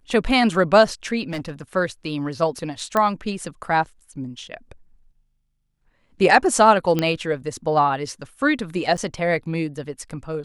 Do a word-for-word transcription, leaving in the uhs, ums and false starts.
Chopin's robust treatment of the first theme results in a strong piece of craftsmanship. The episodical nature of this ballade is the fruit of the esoteric moods of its composer.